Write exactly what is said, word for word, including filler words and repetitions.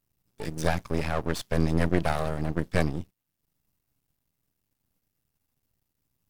exactly how we're spending every dollar and every penny.